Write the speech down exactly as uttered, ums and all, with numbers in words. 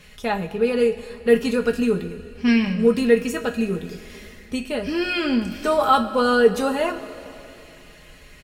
क्या है कि भैया लड़की जो पतली हो रही है, मोटी लड़की से पतली हो रही है, ठीक है। तो अब जो है